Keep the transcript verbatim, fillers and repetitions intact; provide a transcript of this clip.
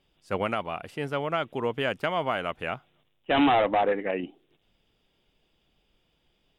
ဇဝနာပါအရှင်ဇဝနာကိုရောဖေကျမ်းပါပါလားဖေကျမ်းပါပါတယ်တခါကြီး